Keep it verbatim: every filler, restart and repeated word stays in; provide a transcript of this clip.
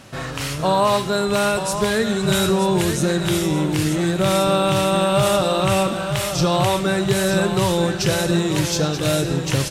عاقبت بین روزه میمیرم، جامعه نوکری شود